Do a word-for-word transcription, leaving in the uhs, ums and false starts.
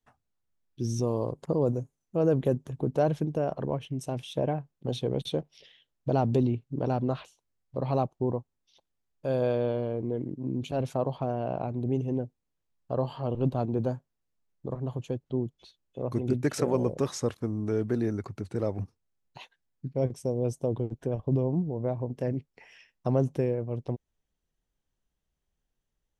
بالظبط هو ده. هو ده بجد. كنت عارف انت اربعة وعشرين ساعة في الشارع ماشي يا باشا، بلعب بلي، بلعب نحل، بروح العب كورة. آه ن- مش عارف اروح آه، عند مين هنا، اروح الغد عند ده، نروح ناخد شوية توت، نروح كنت نجيب بتكسب ولا آه، بتخسر في البلي اللي كنت بتلعبه؟ بكسب يا اسطى، وكنت باخدهم وبيعهم تاني. عملت برطمان